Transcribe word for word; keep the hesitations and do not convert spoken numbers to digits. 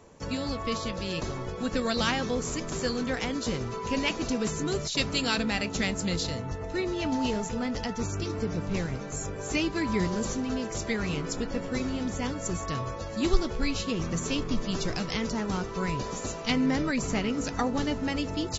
Fuel-efficient vehicle with a reliable six-cylinder engine connected to a smooth shifting automatic transmission. Premium wheels lend a distinctive appearance. Savor your listening experience with the premium sound system. You will appreciate the safety feature of anti-lock brakes, and memory settings are one of many features.